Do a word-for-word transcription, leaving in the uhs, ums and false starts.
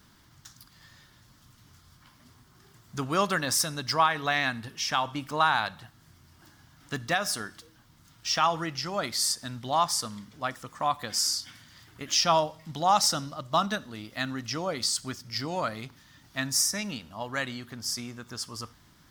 The wilderness and the dry land shall be glad. The desert shall rejoice and blossom like the crocus. It shall blossom abundantly and rejoice with joy and singing. Already you can see that this was a